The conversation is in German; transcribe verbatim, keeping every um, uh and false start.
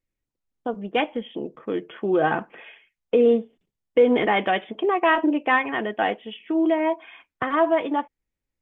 sowjetischen Kultur. Ich bin in einen deutschen Kindergarten gegangen, eine deutsche Schule, aber in der